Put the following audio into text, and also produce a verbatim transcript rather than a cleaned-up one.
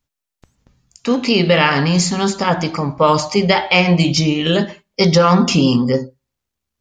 Tutti i brani sono stati composti da Andy Gill e John King.